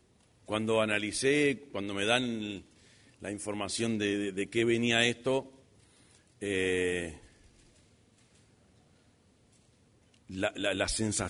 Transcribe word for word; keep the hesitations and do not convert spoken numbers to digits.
Cuando analicé, cuando me dan la información de, de, de qué venía esto, eh, la, la, la sensación